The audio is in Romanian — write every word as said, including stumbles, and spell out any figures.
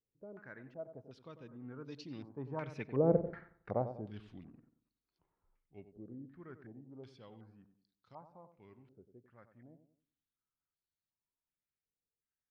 titan care încearcă să scoată din rădăcină un stejar secular trase de fulgi. O pârâitură teribilă se auzi. Casa a părut să se clatine